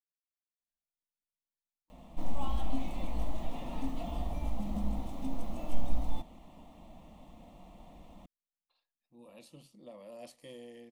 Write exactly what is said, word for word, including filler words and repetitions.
Bueno, eso es, la verdad es que